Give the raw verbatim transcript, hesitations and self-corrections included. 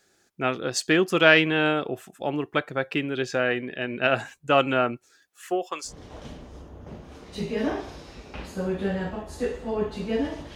naar uh, speelterreinen of, of andere plekken waar kinderen zijn. En uh, dan um, volgens... Together. So we're doing our box step forward together.